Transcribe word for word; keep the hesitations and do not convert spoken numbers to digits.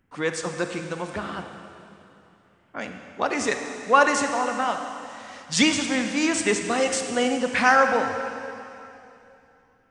Secrets of the kingdom of God. I mean, what is it? What is it all about? Jesus reveals this by explaining the parable.